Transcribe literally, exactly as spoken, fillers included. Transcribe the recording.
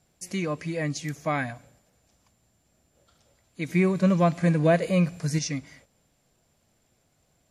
or P N G file. If you don't want to print white ink position,